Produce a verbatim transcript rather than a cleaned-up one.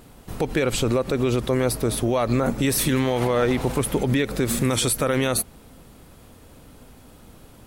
Po pierwsze dlatego, że to miasto jest ładne, jest filmowe i po prostu obiektyw nasze Stare Miasto